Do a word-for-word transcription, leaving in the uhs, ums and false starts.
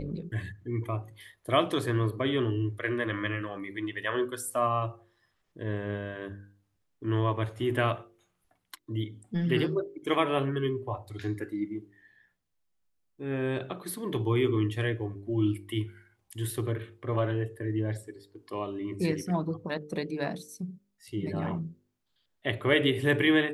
Quindi Eh, infatti, tra l'altro, se non sbaglio, non prende nemmeno i nomi, quindi vediamo in questa eh, nuova partita di... Vediamo mhm. di trovarla almeno in quattro tentativi. Eh, a questo punto poi io comincerei con culti, giusto per provare lettere diverse rispetto all'inizio Sì, di sono prima. tutte lettere diverse. Sì, dai. Vediamo. Ecco, vedi, le prime